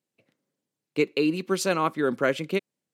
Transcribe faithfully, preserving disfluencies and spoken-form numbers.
Get eighty percent off your impression kit